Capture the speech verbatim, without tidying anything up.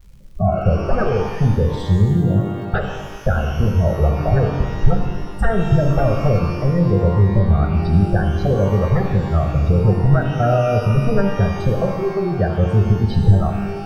在过去的十年里，改变了往后退，再看到这里 A 的部分啊，以及感谢的这个 token 啊，感谢会员们，呃，什么是呢？感谢 O K 这两个字是一起看啊。